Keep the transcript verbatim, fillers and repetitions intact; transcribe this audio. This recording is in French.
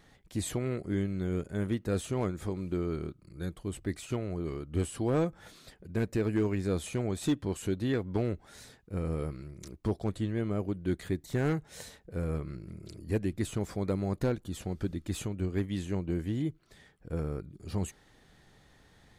qui sont une invitation à une forme de d'introspection de soi, d'intériorisation aussi, pour se dire bon, euh, pour continuer ma route de chrétien, euh, il y a des questions fondamentales qui sont un peu des questions de révision de vie. Euh, j'en suis